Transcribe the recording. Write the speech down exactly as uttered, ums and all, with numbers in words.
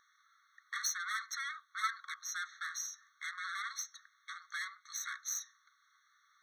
As you enter, one observers, analysts, and then decides.